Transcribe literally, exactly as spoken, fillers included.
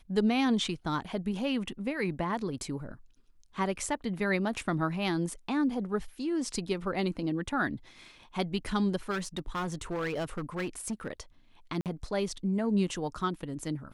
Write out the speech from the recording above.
The man, she thought, had behaved very badly to her, had accepted very much from her hands, and had refused to give her anything in return, had become the first depository of her great secret, and had placed no mutual confidence in her.